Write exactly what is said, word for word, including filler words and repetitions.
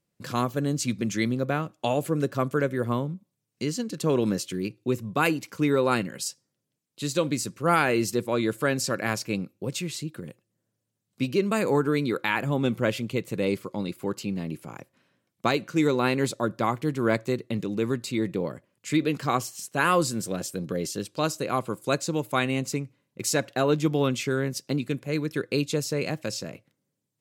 confidence you've been dreaming about, all from the comfort of your home, isn't a total mystery with Byte clear aligners. Just don't be surprised if all your friends start asking, what's your secret? Begin by ordering your at-home impression kit today for only fourteen ninety-five dollars. Byte clear aligners are doctor-directed and delivered to your door. Treatment costs thousands less than braces, plus they offer flexible financing, accept eligible insurance, and you can pay with your H S A F S A.